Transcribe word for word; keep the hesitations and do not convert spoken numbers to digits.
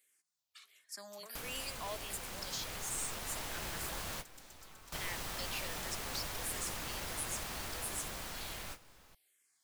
So when we create all these conditions, so I'm gonna film it, and I make sure that this person does this for me, does this for me, does this for me,